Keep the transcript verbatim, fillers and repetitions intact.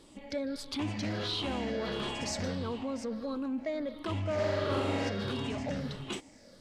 Dance Taster Show. The swinger was a one invented go-go. So leave your old